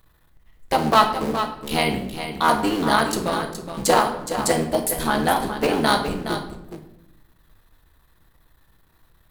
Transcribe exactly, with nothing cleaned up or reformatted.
ਤੰਬਾਕੂ, ਖੈਣੀ ਆਦਿ ਨਾ ਚਬਾਓ ਜਾਂ ਜਨਤਕ ਸਥਾਨਾਂ ਉੱਤੇ ਨਾ ਪੀਓ।